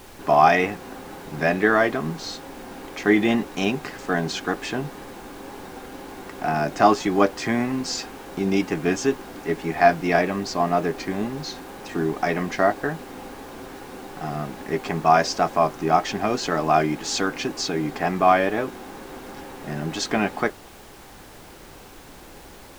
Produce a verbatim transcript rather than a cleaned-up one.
buy vendor items, trade in ink for inscription. Uh, tells you what tombs you need to visit if you have the items on other tombs through item tracker. Um, it can buy stuff off the auction house or allow you to search it so you can buy it out. And I'm just going to quick